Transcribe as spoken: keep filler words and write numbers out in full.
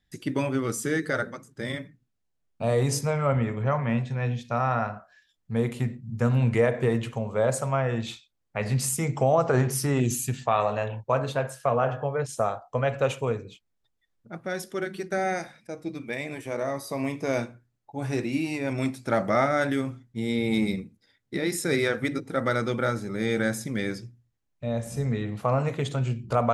E que bom ver você, cara. Quanto tempo? É isso, né, meu amigo? Realmente, né? A gente está meio que dando um gap aí de conversa, mas a gente se encontra, a gente se, se fala, né? A gente não pode deixar de se falar, de conversar. Como é que tá as coisas? Rapaz, por aqui tá, tá tudo bem no geral, só muita correria, muito trabalho e, e é isso aí, a vida do trabalhador brasileiro é assim mesmo. É assim mesmo. Falando em questão de trabalho